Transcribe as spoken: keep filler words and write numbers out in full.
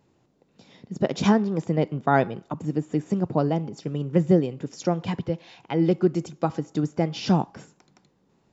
Despite a challenging asset environment, observers say Singapore lenders remain resilient with strong capital and liquidity buffers to withstand shocks.